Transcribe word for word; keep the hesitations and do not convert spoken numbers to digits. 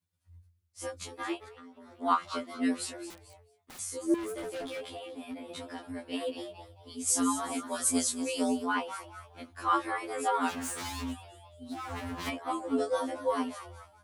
So tonight, watch in the nursery. As soon as the figure came in and took up her baby, he saw it was his real wife, and caught her in his arms. "You are my own beloved wife.